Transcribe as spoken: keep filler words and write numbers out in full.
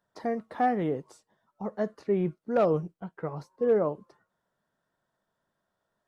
Ten chariots or a tree blown across the road.